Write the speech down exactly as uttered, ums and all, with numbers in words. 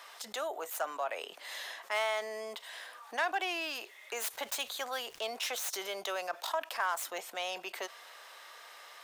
to do it with somebody. And nobody is particularly interested in doing a podcast with me because